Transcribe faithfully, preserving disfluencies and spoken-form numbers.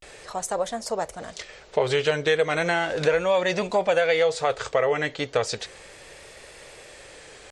خواسته باشن صحبت کنن. فوزیه جان ډیره مننه. درنو اوریدونکو په دغه یو ساعت خبرونه کې تاسو